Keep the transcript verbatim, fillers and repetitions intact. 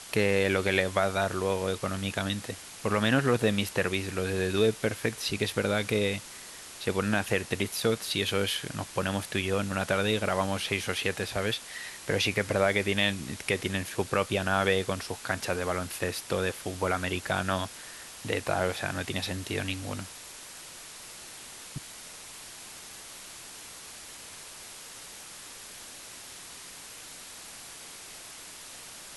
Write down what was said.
que lo que les va a dar luego económicamente. Por lo menos los de MrBeast, los de Dude Perfect sí que es verdad que se ponen a hacer trick shots y eso es, nos ponemos tú y yo en una tarde y grabamos seis o siete, ¿sabes? Pero sí que es verdad que tienen, que tienen su propia nave con sus canchas de baloncesto, de fútbol americano, de tal, o sea, no tiene sentido ninguno.